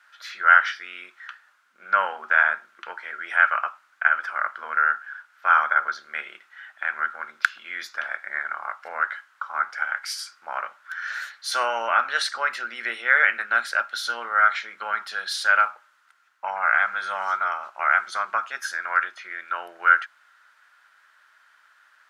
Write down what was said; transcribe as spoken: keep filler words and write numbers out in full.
to actually know that, okay, we have an up avatar uploader file that was made, and we're going to use that in our org contacts model. So I'm just going to leave it here. In the next episode, we're actually going to set up our Amazon uh, our Amazon buckets in order to know where to